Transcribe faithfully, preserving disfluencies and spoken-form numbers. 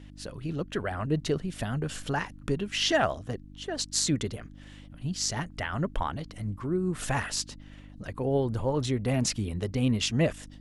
So he looked around until he found a flat bit of shell that just suited him. He sat down upon it and grew fast, like old Holger Danske in the Danish myth.